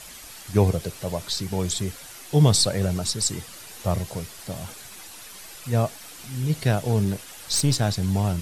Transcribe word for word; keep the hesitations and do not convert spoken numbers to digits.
johdatettavaksi voisi omassa elämässäsi tarkoittaa? Ja mikä on sisäisen maailman